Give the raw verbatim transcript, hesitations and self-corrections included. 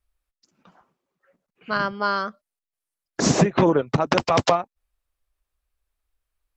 妈妈。四个人，他的爸爸。